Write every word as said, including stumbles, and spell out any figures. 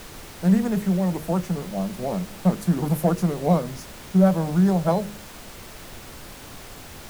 And even if you're one of the fortunate ones, one, or two of the fortunate ones, who have a real health